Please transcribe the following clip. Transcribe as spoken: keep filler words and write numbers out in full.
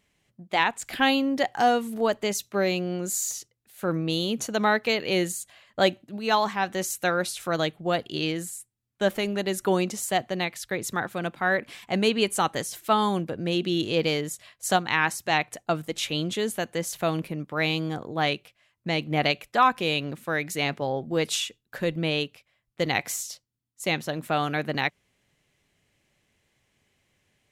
that's kind of what this brings for me to the market, is like, we all have this thirst for like, what is the thing that is going to set the next great smartphone apart? And maybe it's not this phone, but maybe it is some aspect of the changes that this phone can bring, like magnetic docking, for example, which could make the next Samsung phone or the next